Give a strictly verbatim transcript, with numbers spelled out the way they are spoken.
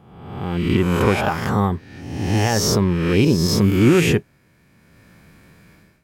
on eden push dot com. It has some ratings, some viewership.